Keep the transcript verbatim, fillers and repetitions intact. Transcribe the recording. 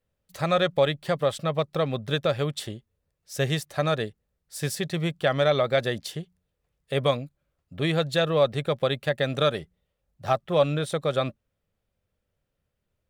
ଯେଉଁ ସ୍ଥାନରେ ପରୀକ୍ଷା ପ୍ରଶ୍ନପତ୍ର ମୁଦ୍ରିତ ହେଉଛି ସେହି ସ୍ଥାନରେ ସିସିଟିଭି କ୍ୟାମେରା ଲଗାଯାଇଛି ଏବଂ ଦୁଇହଜାରରୁ ଅଧିକ ପରୀକ୍ଷା କେନ୍ଦ୍ରରେ ଧାତୁ ଅନ୍ୱେଷକ ଯନ୍ତ୍ର